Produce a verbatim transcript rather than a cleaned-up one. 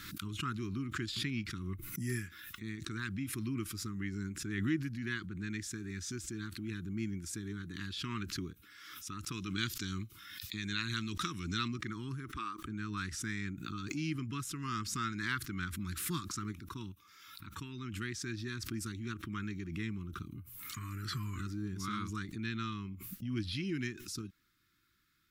I was trying to do a Ludacris Chingy cover. Yeah. Because I had beef for Luda for some reason. So they agreed to do that, but then they said they insisted after we had the meeting to say they had to add Shawnna to it. So I told them F them, and then I didn't have no cover. And then I'm looking at All Hip Hop, and they're like saying, uh, Eve and Busta Rhymes signing the Aftermath. I'm like, fuck. So I make the call. I call him. Dre says yes, but he's like, you got to put my nigga The Game on the cover. Oh, that's hard. That's it. Wow. So I was like, and then um, you was G Unit, so